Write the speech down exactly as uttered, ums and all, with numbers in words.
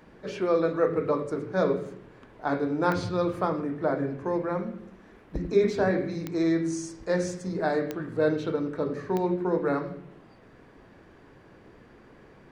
Sexual and reproductive health and the National Family Planning Program, the H I V AIDS S T I Prevention and Control Program,